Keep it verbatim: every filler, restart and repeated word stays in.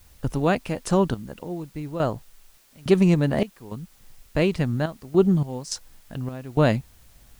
But the White Cat told him that all would be well, and giving him an acorn, bade him mount the wooden horse and ride away.